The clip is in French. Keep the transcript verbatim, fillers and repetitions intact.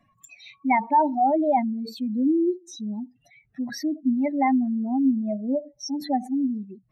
La parole est à Monsieur Dominique Tian pour soutenir l'amendement numéro cent soixante-dix-huit.